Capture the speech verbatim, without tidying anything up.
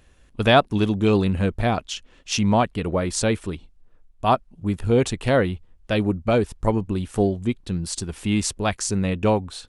Without the little girl in her pouch, she might get away safely, but with her to carry, they would both probably fall victims to the fierce blacks and their dogs.